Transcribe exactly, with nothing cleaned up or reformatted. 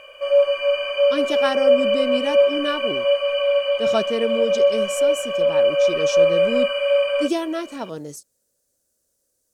آنکه قرار بود بمیرد او نبود. به خاطر موج احساسی که بر او چیره شده بود دیگر نتوانست